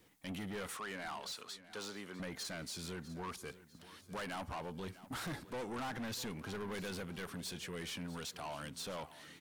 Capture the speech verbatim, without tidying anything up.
and give you a free analysis. Does it even make sense? Is it worth it? Right now, probably. But we're not going to assume, because everybody does have a different situation and risk tolerance. So